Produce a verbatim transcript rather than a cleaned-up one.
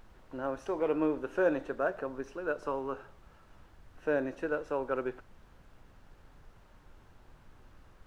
Now we've still got to move the furniture back, obviously, that's all the furniture, that's all got to be